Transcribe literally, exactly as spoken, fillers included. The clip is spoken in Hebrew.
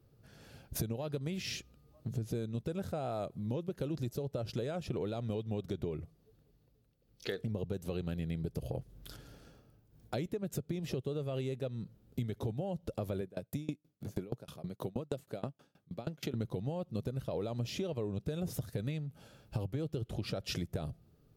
זה נורא גמיש, וזה נותן לך מאוד בקלות ליצור את האשליה של עולם מאוד מאוד גדול. כן. עם הרבה דברים מעניינים בתוכו. הייתם מצפים שאותו דבר יהיה גם עם מקומות, אבל לדעתי זה לא ככה. מקומות דווקא, בנק של מקומות נותן לך עולם עשיר, אבל הוא נותן לשחקנים הרבה יותר תחושת שליטה.